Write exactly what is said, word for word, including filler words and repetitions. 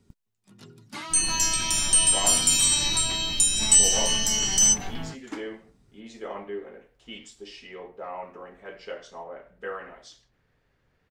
Easy to do, easy to undo, and it keeps the shield down during head checks and all that. Very nice.